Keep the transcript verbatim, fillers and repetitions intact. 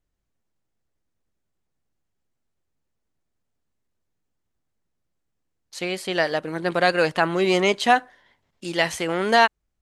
Sí, sí, la, la primera temporada creo que está muy bien hecha. Y la segunda